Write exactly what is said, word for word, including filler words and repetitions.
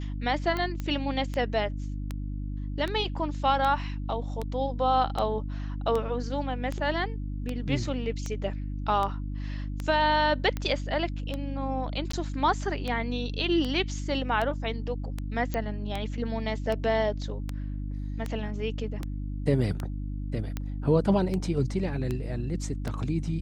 مثلا في المناسبات، لما يكون فرح أو خطوبة أو أو عزومة مثلا بيلبسوا اللبس ده. اه فبدي أسألك إنه أنتوا في مصر يعني إيه اللبس المعروف عندكم مثلا، يعني في المناسبات مثلا زي كده. تمام تمام. هو طبعا انت قلت لي على ال- اللبس التقليدي